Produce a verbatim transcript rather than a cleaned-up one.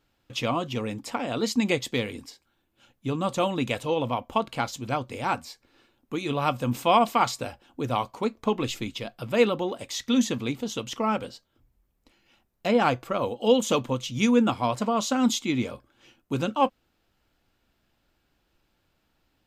Charge your entire listening experience. You'll not only get all of our podcasts without the ads, but you'll have them far faster with our Quick Publish feature available exclusively for subscribers. A I Pro also puts you in the heart of our sound studio with an option